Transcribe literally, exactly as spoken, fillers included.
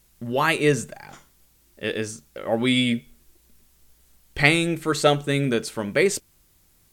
why is that? Is are we paying for something that's from baseball?